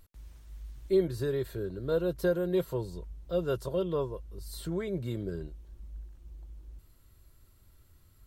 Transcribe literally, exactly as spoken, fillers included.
Imezrifen mi ara ttarran ifeẓ ad tɣilleḍ swingimen.